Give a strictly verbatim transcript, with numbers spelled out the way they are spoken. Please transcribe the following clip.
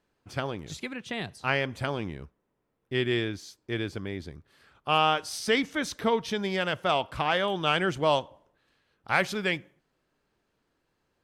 I'm telling you. Just give it a chance. I am telling you. It is, it is amazing. Uh, safest coach in the N F L, Kyle, Niners. Well, I actually think